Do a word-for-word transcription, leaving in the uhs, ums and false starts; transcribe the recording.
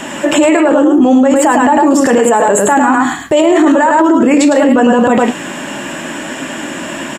खेडवरून मुंबई सांताक्रूजकडे जात असताना पेण हमरापूर ब्रिजवरील बंद पडले.